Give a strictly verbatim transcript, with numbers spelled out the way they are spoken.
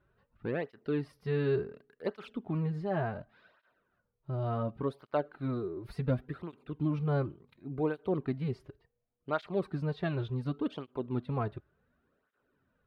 Понимаете? То есть э, эту штуку нельзя э, просто так э, в себя впихнуть. Тут нужно более тонко действовать. Наш мозг изначально же не заточен под математику.